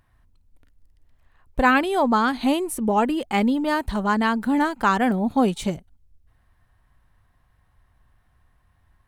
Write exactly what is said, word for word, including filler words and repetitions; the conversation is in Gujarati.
પ્રાણીઓમાં હેઇન્ઝ બોડી એનિમિયા થવાના ઘણા કારણો હોય છે.